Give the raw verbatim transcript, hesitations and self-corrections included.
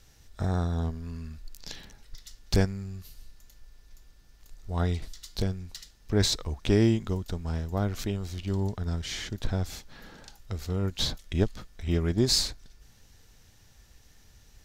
um, then why then press OK, go to my wireframe view, and I should have a word. Yep, here it is.